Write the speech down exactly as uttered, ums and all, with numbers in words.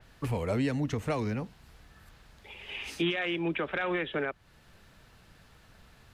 Por favor, había mucho fraude, ¿no? Y hay mucho fraude, es una